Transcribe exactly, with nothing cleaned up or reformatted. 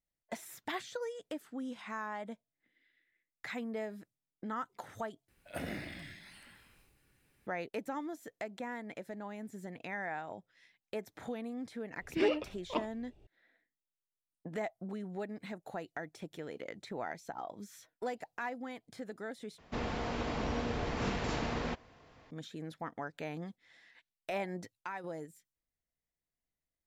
especially if we had kind of not quite... Right. It's almost, again, if annoyance is an arrow, it's pointing to an expectation that we wouldn't have quite articulated to ourselves. Like, I went to the grocery store. Machines weren't working. And I was